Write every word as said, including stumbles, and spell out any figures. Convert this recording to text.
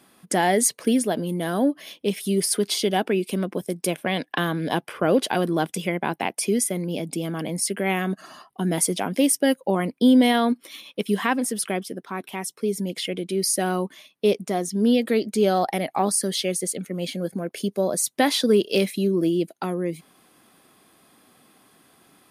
does, please let me know. If you switched it up or you came up with a different um, approach, I would love to hear about that too. Send me a D M on Instagram, a message on Facebook, or an email. If you haven't subscribed to the podcast, please make sure to do so. It does me a great deal, and it also shares this information with more people, especially if you leave a review.